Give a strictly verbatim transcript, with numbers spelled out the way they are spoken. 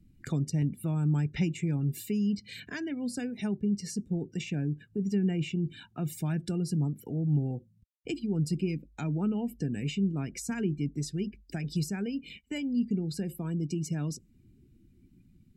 content via my Patreon feed, and they're also helping to support the show with a donation of five dollars a month or more. If you want to give a one-off donation like Sally did this week, thank you Sally, then you can also find the details